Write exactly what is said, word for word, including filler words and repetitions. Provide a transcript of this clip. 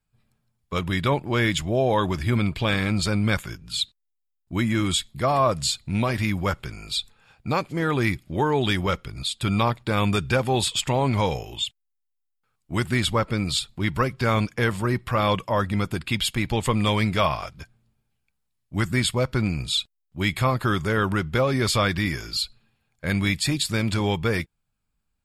But we don't wage war with human plans and methods. We use God's mighty weapons, not merely worldly weapons, to knock down the devil's strongholds. With these weapons, we break down every proud argument that keeps people from knowing God. With these weapons, we conquer their rebellious ideas, and we teach them to obey